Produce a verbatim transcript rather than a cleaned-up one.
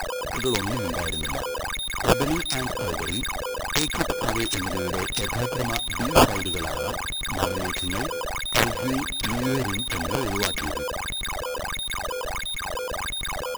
ഇതൊന്നും ഉണ്ടായിരുന്നില്ല. എബനി and Ivory, take it away എന്നിവയുടെ യഥാക്രമ ബി സൈഡുകളായ നവമേഘങ്ങൾ, ന്യൂ ഇയർ ഇൻ എന്നിവ ഒഴിവാക്കിയത്.